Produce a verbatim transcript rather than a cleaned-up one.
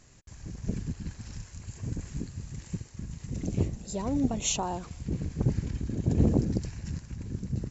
яна большая